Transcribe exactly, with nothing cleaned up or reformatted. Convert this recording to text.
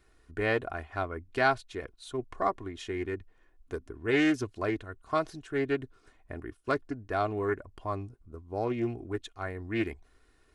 bed I have a gas jet so properly shaded that the rays of light are concentrated and reflected downward upon the volume which I am reading.